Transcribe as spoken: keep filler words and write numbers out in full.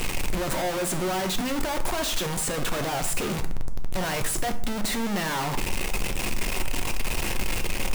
You have always obliged me without question, said Twardowski, and I expect you to now.